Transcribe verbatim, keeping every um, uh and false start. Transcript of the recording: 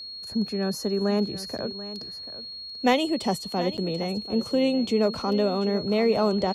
from Juneau City Land Use Code. Many who testified at the meeting, including Juneau condo owner Mary Ellen Depp,